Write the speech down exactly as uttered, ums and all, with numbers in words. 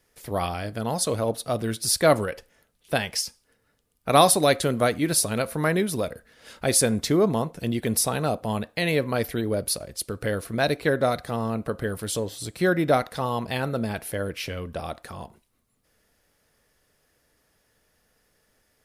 thrive, and also helps others discover it. Thanks. I'd also like to invite you to sign up for my newsletter. I send two a month, and you can sign up on any of my three websites, prepare for medicare dot com, prepare for social security dot com, and the matt ferret show dot com.